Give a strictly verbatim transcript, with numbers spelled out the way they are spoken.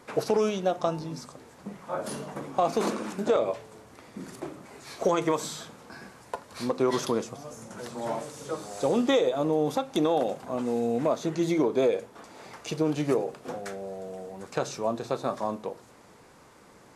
お揃いな感じですかね。はい。あ、そうですか。じゃあ後半いきます。またよろしくお願いします。じゃあほんであのさっきのあのまあ新規事業で既存事業のキャッシュを安定させなあかんと。